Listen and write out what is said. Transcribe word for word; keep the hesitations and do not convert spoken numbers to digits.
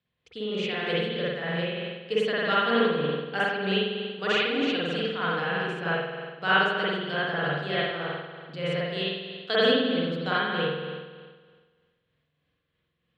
کی نشاندہی کرتا ہے کہ ستواہنوں نے اصل میں مشہور شمسی خاندان کے ساتھ وابستگی کا دعویٰ کیا تھا، جیسا کہ قدیم ہندوستان میں